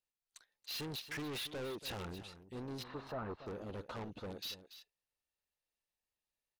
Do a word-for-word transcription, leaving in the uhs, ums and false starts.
Since prehistoric times, any society had a complex